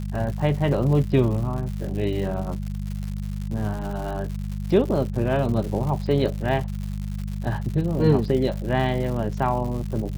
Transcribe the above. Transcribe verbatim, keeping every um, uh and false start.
uh, thay thay đổi môi trường thôi. Tại vì uh, uh, trước là thực ra là mình cũng học xây dựng ra, à, trước là mình ừ. học xây dựng ra nhưng mà sau từ một